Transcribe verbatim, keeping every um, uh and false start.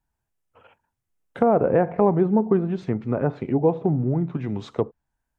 Cara, é aquela mesma coisa de sempre, né? É assim, eu gosto muito de música